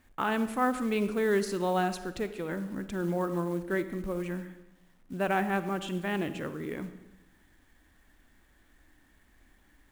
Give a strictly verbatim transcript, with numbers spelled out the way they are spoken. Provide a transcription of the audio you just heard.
I am far from being clear as to the last particular, returned Mortimer with great composure, that I have much advantage over you.